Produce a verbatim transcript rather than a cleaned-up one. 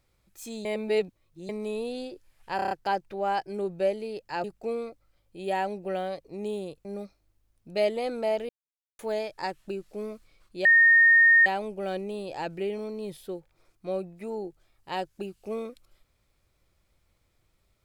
Tiembe ini arakatua no beli akun yanglan ni nu bele meri fue akpikun yanglan ni ablenu ni so moju akpikun